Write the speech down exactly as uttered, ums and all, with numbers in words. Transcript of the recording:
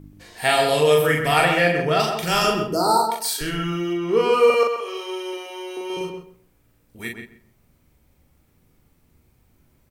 Hello everybody and welcome back to